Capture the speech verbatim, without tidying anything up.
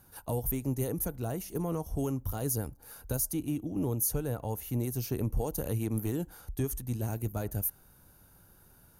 Auch wegen der im Vergleich immer noch hohen Preise. Dass die E U nun Zölle auf chinesische Importe erheben will, dürfte die Lage weiter